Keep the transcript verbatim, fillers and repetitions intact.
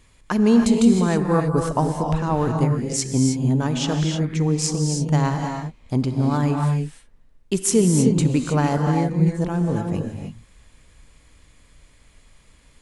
I mean to do my work with all the power there is in me, and I shall be rejoicing in that and in life. It's in me to be glad merely that I'm living.